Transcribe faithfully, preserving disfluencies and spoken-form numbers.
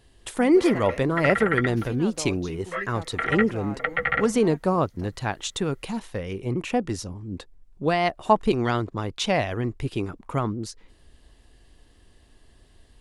friendly Robin I ever remember meeting with, out of England, was in a garden attached to a cafe in Trebizond, where, hopping round my chair and picking up crumbs,